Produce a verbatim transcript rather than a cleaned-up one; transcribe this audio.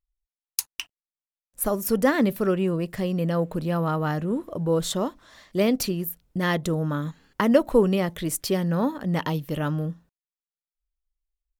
South Sudan nĩ bũrũri ũĩkaine na ũkũria wa waru, mboco, lentils na ndũma. Andũ kũu nĩ Akristiano na Aithĩramu.